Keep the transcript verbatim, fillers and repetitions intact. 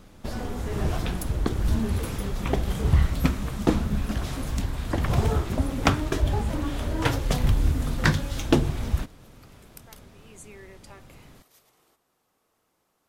Easier to tuck